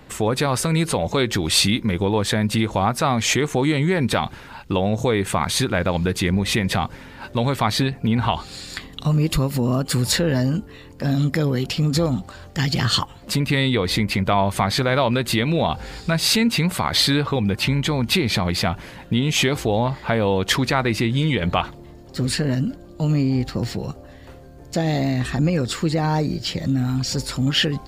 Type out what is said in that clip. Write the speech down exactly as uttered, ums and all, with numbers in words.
佛教僧尼总会主席、美国洛杉矶华藏学佛院院长龙慧法师来到我们的节目现场。龙慧法师您好。阿弥陀佛，主持人跟各位听众大家好。今天有幸请到法师来到我们的节目啊，那先请法师和我们的听众介绍一下您学佛还有出家的一些因缘吧。主持人阿弥陀佛，在还没有出家以前呢，是从事